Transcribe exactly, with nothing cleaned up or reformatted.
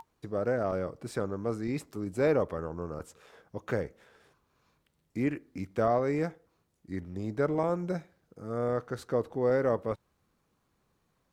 reāli jau, tas jau nemaz īsti līdz Eiropā nav nonācis. Ok, ir Itālija, ir Nīderlande, kas kaut ko Eiropā